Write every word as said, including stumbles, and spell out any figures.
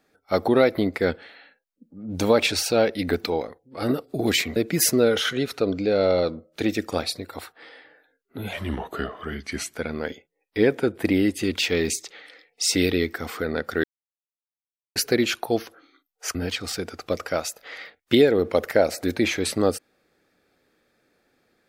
аккуратненько, два часа и готово. Она очень написана шрифтом для третьеклассников. Но я не мог ее пройти стороной. Это третья часть серии «Кафе на краю». Старичков начался этот подкаст. Первый подкаст две тысячи восемнадцатого.